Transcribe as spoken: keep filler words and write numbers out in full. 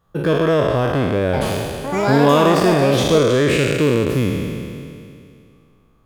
કપડાં ફાટી ગયા છે. હું આ રીતે મંચ પર જઈ શકતો નથી.